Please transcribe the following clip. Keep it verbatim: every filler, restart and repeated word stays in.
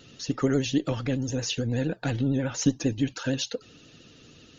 psychologie organisationnelle à l'Université d'Utrecht.